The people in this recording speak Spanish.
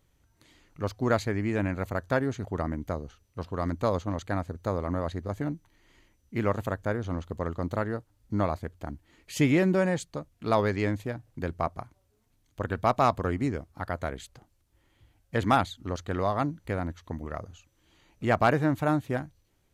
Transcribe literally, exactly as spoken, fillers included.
Los curas se dividen en refractarios y juramentados. Los juramentados son los que han aceptado la nueva situación y los refractarios son los que, por el contrario, no la aceptan. Siguiendo en esto la obediencia del Papa, porque el Papa ha prohibido acatar esto. Es más, los que lo hagan quedan excomulgados. Y aparece en Francia